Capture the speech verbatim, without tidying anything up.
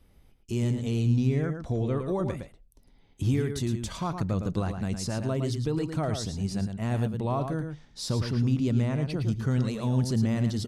in a near-polar orbit. Here to talk about the Black Knight satellite is Billy Carson. He's an avid blogger, social media manager. He currently owns and manages